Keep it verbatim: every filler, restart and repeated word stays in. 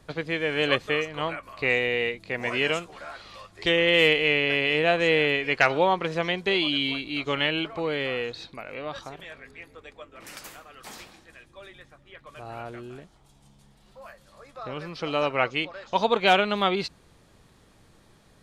especie de D L C, ¿no? que, que me dieron, que eh, era de, de Catwoman precisamente, y, y con él pues... Vale, voy a bajar. Vale. Tenemos un soldado por aquí. Ojo porque ahora no me ha visto.